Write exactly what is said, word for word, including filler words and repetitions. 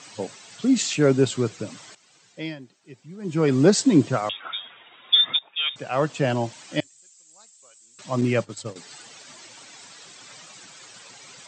please share this with them. And if you enjoy listening to our, to our channel, and hit the like button on the episodes.